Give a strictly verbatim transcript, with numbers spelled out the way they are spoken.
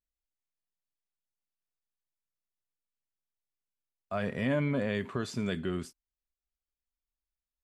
I am a person that goes